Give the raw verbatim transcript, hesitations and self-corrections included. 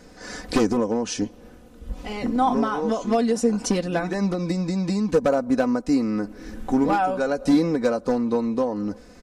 Che tu la conosci? Eh, no, non ma vo voglio sentirla. Din din din din te parabita matin, culumitu wow. Galatin, galaton don don.